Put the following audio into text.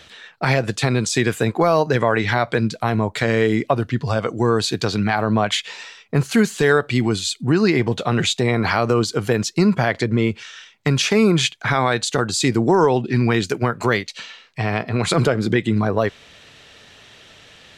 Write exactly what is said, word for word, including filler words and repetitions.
I had the tendency to think, well, they've already happened. I'm okay. Other people have it worse. It doesn't matter much. And through therapy was really able to understand how those events impacted me and changed how I'd started to see the world in ways that weren't great and were sometimes making my life